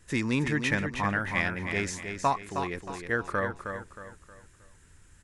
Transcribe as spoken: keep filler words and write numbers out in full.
Thea leaned her chin upon her hand and gazed thoughtfully at the scarecrow.